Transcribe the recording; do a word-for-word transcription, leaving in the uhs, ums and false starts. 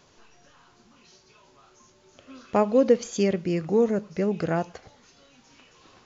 погода в сербии город белград